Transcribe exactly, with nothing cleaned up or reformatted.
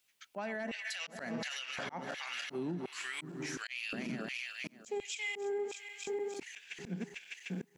While you're at it, tell a friend. Hop on the Crew Train.